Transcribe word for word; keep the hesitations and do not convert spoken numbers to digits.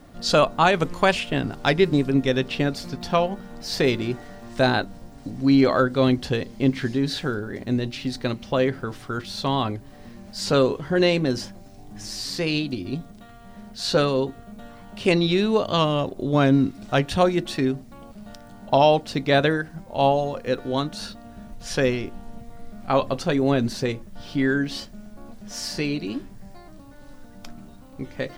So I have a question. I didn't even get a chance to tell Sadie that we are going to introduce her, and then she's going to play her first song. So her name is Sadie. So can you, uh, when I tell you to, all together, all at once, say, I'll, I'll tell you when, say, here's Sadie. Okay.